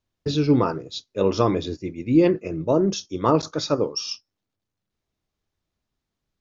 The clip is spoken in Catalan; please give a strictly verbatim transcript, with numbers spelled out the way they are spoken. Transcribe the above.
races humanes, els homes es dividien en bons i mals caçadors.